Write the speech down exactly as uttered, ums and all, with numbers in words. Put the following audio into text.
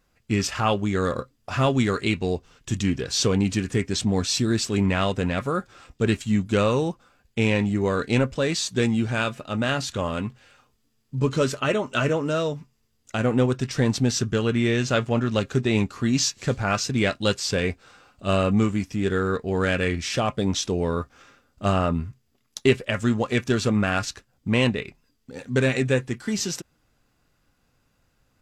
is how we are how we are able to do this. So I need you to take this more seriously now than ever. But if you go and you are in a place, then you have a mask on, because I don't I don't know I don't know what the transmissibility is. I've wondered, like, could they increase capacity at, let's say, a movie theater or at a shopping store, um, if everyone if there's a mask mandate? But that decreases the